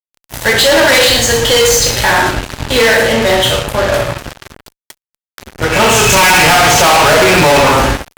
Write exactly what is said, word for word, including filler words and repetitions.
for generations of kids to come here in Rancho Cordova. There comes a time you have to stop revving the motor